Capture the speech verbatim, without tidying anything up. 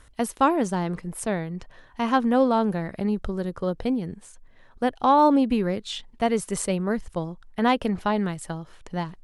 As far as I am concerned, I have no longer any political opinions. Let all me be rich, that is to say mirthful, and I confine myself to that.